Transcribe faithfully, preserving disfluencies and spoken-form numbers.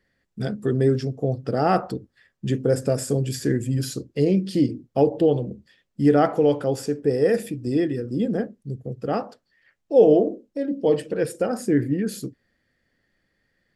né, por meio de um contrato de prestação de serviço em que autônomo irá colocar o C P F dele ali, né, no contrato, ou ele pode prestar serviço